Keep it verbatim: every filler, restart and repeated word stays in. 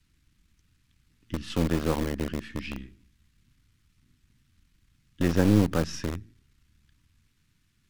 Ils sont désormais des réfugiés. Les années ont passé,